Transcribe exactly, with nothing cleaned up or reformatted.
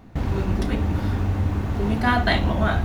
มึงกูไม่กูไม่กล้าแต่งหรอกอ่ะ